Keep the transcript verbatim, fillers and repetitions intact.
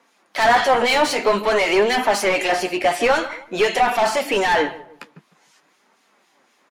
Cada torneo se compone de una fase de clasificación y otra fase final.